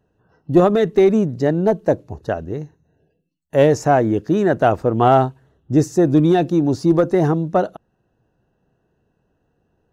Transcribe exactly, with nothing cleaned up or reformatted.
جو ہمیں تیری جنت تک پہنچا دے۔ ایسا یقین عطا فرما جس سے دنیا کی مصیبتیں ہم پر